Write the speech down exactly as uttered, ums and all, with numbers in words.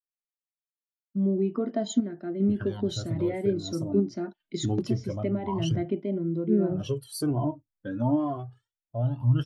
Mugikortasun akademikoko sarearen sorkuntza hezkuntza sistemaren aldaketen ondorioa da.